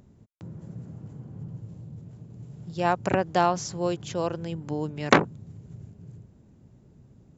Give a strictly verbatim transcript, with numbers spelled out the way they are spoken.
я продал свой черный бумер